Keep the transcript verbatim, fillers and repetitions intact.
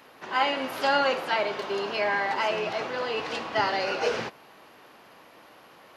I'm so excited to be here. I, I really think that I, I